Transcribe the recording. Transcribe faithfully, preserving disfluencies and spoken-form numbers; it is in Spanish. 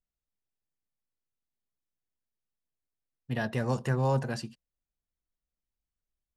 Mira, te hago, te hago otra, así